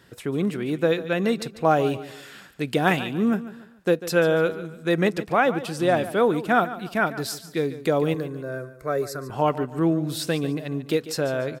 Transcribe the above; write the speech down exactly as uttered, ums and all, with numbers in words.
through injury. They they need to play the game that uh, they're meant to play, which is the A F L. You can't you can't just go, go in and uh, play some hybrid rules thing and, and get uh,